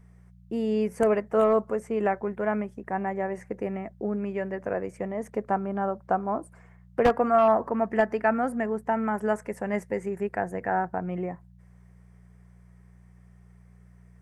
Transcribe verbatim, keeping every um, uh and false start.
Y sobre todo, pues sí, la cultura mexicana ya ves que tiene un millón de tradiciones que también adoptamos, pero como, como platicamos, me gustan más las que son específicas de cada familia.